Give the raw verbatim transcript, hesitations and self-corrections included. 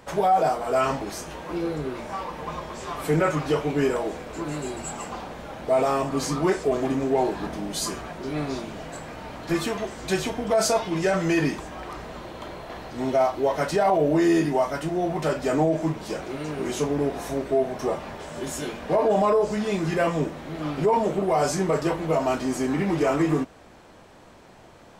twala abalambuzi ffenna tujja kubeerawo balambuzibwe omulimu wawo gutuuse tekikugasa kulya mmere nga wakati awo weeri wakati w'obutajja n'okujja ebisobola okufuuka obutwa waba omala okuyingiramu y'omukulu azimba ajja kugamba nti nze emirimu gyange gyo